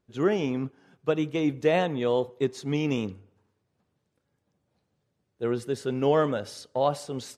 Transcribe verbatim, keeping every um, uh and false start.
dream, but he gave Daniel its meaning. There was this enormous, awesome